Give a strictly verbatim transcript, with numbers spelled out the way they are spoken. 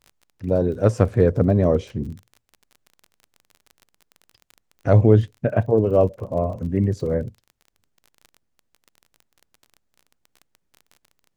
لا للأسف هي تمانية وعشرين. أول أول غلطة. اه اديني سؤال.